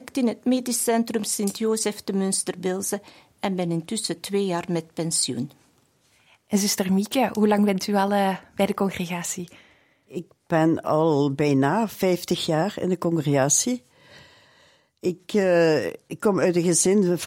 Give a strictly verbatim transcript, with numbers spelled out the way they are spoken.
in het Medisch Centrum Sint-Josef te Münsterbilze en ben intussen twee jaar met pensioen. En zuster Mieke, hoe lang bent u al uh, bij de congregatie? Ik ben al bijna vijftig jaar in de congregatie. Ik, uh, ik kom uit een gezin